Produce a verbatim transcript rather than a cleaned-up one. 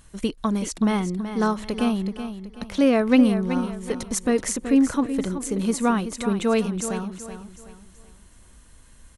of the honest men laughed again, a clear ringing laugh that bespoke supreme confidence in his right to enjoy himself.